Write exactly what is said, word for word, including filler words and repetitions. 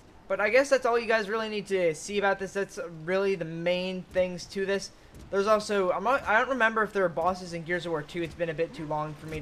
But I guess that's all you guys really need to see about this. That's really the main things to this. There's also, I'm not, I don't remember if there are bosses in Gears of War two. It's been a bit too long for me